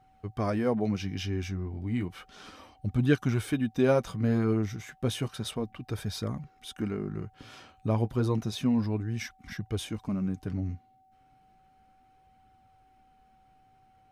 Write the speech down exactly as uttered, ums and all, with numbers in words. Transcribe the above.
Heu, par ailleurs, bon, moi, j'ai j'ai je oui, heu, on peut dire que je fais du théâtre, mais heu, je suis pas sûr que ça soit tout à fait ça. Parce que le le la représentation aujourd'hui, je je suis pas sûr qu'on en ait tellement